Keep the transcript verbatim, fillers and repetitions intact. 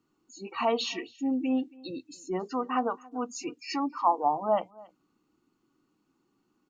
即开始兴兵以协助他的父亲声讨王位。